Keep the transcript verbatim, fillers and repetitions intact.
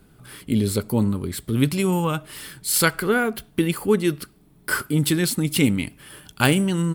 или законного и справедливого, Сократ переходит к интересной теме, а именно